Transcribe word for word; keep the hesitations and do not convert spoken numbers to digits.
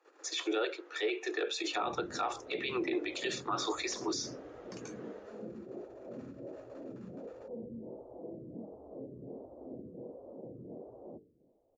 Werke prägte der Psychiater Krafft-Ebing den Begriff Masochismus.